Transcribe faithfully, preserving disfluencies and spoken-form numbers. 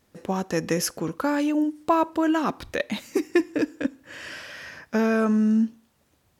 poate descurca e un papă lapte. um,